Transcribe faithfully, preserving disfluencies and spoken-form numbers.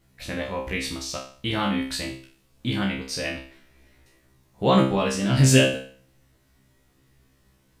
se lehoo Prismassa ihan yksin, ihan niinku sen. Huono puoli siinä oli se, että